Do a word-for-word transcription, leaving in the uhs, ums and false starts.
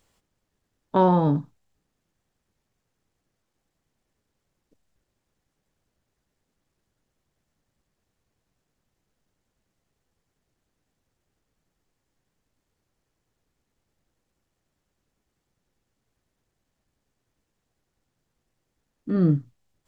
어, 음.